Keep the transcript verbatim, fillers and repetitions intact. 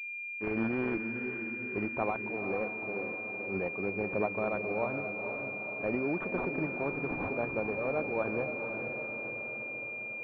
Ele, ele tá lá com o Leco, o Leco, ele tá lá com o Aragorn. Aí a última pessoa que ele encontra nessa cidade da Lenda é o Aragorn, né?